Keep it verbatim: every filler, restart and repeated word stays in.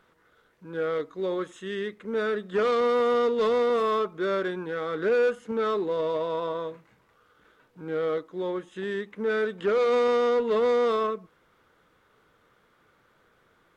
Neklausyk mergelą, bernelės mela. Neklausyk mergelą.